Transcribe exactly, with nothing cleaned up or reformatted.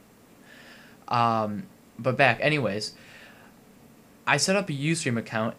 Um, but back, anyways, I set up a Ustream account,